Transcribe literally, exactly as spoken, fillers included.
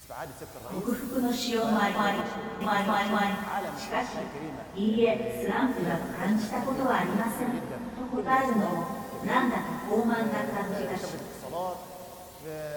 克服の潮の前に前前前しかしいいえスランプなど感じたことはありませんと答えるのもなんだか傲慢な感じがします。